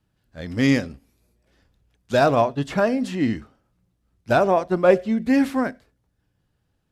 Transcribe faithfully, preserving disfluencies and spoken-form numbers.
Amen. That ought to change you. That ought to make you different.